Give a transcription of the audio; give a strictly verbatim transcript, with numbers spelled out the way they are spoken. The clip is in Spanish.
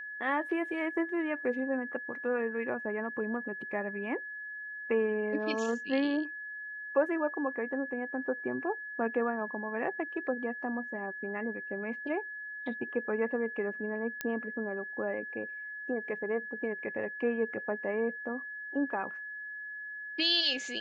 Ah, sí, así es. Ese día precisamente por todo el ruido, o sea, ya no pudimos platicar bien. Pero Sí. sí, pues igual como que ahorita no tenía tanto tiempo, porque bueno, como verás aquí, pues ya estamos a finales de semestre, así que pues ya sabes que los finales siempre es una locura de que tienes que hacer esto, tienes que hacer aquello, que falta esto, un caos. Sí, sí.